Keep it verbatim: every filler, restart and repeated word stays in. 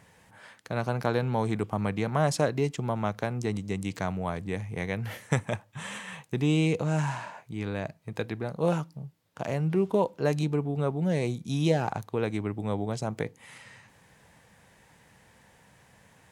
Karena kan kalian mau hidup sama dia, masa dia cuma makan janji-janji kamu aja, ya kan? Jadi wah gila. Ntar dibilang, wah Kak Andrew kok lagi berbunga-bunga ya? Iya, aku lagi berbunga-bunga sampai